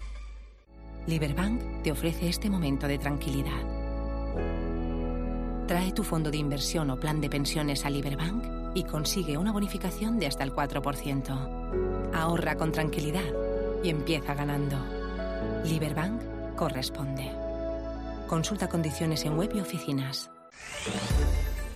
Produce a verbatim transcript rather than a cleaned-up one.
Liberbank te ofrece este momento de tranquilidad. Trae tu fondo de inversión o plan de pensiones a Liberbank y consigue una bonificación de hasta el cuatro por ciento. Ahorra con tranquilidad y empieza ganando. Liberbank corresponde. Consulta condiciones en web y oficinas.